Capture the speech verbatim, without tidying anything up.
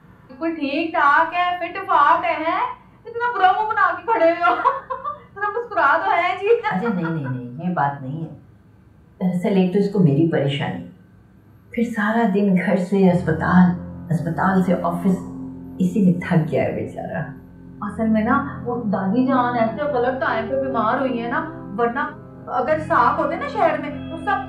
बिल्कुल ठीक ठाक है, फिट फाट है। इतना बुरा मुंह बना के खड़े हो, थोड़ा मुस्कुरा तो है जी। अच्छा नहीं नहीं नहीं, ये बात नहीं है। दरअसल एक तो इसको मेरी परेशानी, फिर सारा दिन घर से अस्पताल, अस्पताल से ऑफिस, इसी में थक गया है बेचारा। असल में ना वो दादी जान ऐसे गलत टाइम पे बीमार हुई है ना, वरना अगर साफ होते ना शहर में तो सब